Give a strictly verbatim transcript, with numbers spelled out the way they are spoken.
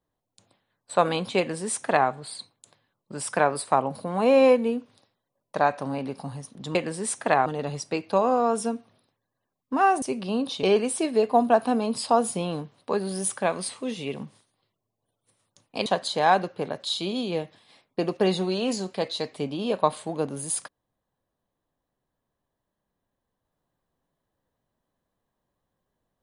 Somente ele, os escravos. Os escravos falam com ele, tratam ele com de eles escravos, de maneira respeitosa. Mas no seguinte, ele se vê completamente sozinho, pois os escravos fugiram. Ele é chateado pela tia, pelo prejuízo que a tia teria com a fuga dos escravos.